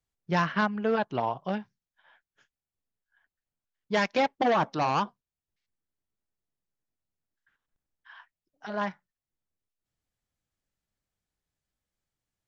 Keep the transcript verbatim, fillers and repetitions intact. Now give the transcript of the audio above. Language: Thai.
ยาห้ามเลือดเหรอเอ้ยยาแก้ปวดเหรออะไร